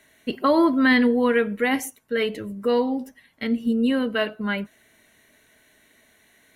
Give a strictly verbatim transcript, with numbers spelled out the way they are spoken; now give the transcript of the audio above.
The old man wore a breastplate of gold, and he knew about my